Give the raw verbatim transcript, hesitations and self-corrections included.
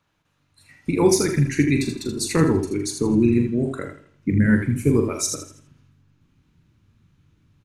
He also contributed to the struggle to expel William Walker, the American filibuster.